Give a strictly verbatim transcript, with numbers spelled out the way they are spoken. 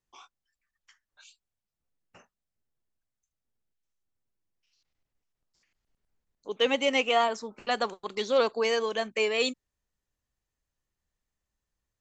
Usted me tiene que dar su plata porque yo lo cuidé durante veinte